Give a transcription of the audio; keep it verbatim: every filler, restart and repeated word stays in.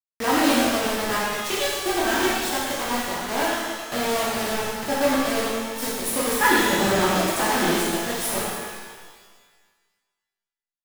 planujemy kolejne lata, czyli generalnie jakiś tam tak naprawdę skorzystanie z tego remontu wcale nie jest